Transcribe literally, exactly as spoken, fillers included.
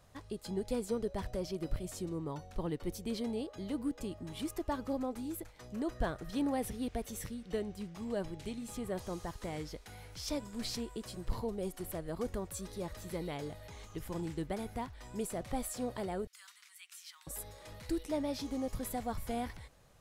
est une occasion de partager de précieux moments. Pour le petit déjeuner, le goûter ou juste par gourmandise, nos pains, viennoiseries et pâtisseries donnent du goût à vos délicieux instants de partage. Chaque bouchée est une promesse de saveur authentique et artisanale. Le fournil de Balata met sa passion à la hauteur de vos exigences. Toute la magie de notre savoir-faire